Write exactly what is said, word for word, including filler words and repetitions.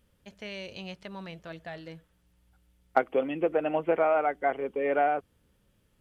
Este, en este momento, alcalde? Actualmente tenemos cerrada la carretera